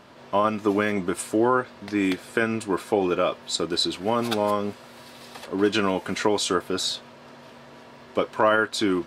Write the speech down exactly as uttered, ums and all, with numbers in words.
on the wing before the fins were folded up. So this is one long original control surface, but prior to